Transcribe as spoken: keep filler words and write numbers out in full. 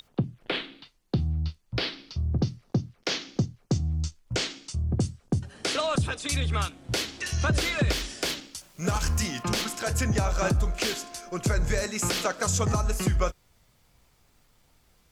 Los, verzieh dich, Mann! Verzieh dich! Nachti, du bist dreizehn Jahre alt und kiffst. Und wenn wir ehrlich sind, sagt das schon alles über